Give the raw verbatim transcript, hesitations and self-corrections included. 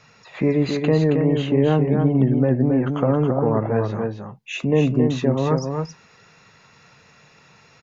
Deffir-is kan ulin kra n yinelmaden i yeqqaren deg uɣerbaz-a, cnan-d imsiɣret